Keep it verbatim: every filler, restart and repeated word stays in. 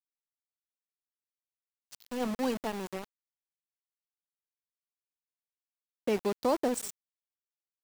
Tinha muita amizade. Pegou todas?